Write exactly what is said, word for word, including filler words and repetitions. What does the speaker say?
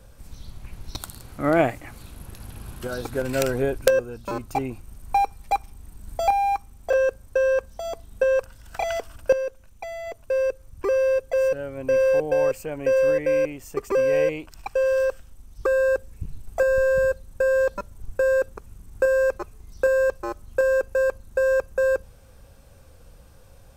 All right, guys, got another hit with a G T. seventy-four, seventy-three, sixty-eight.